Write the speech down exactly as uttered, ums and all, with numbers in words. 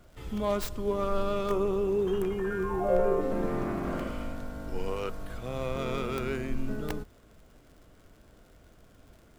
must dwell. What kind